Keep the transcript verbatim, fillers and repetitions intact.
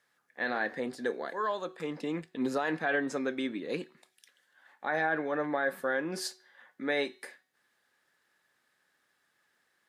and I painted it white. For all the painting and design patterns on the B B eight, I had one of my friends make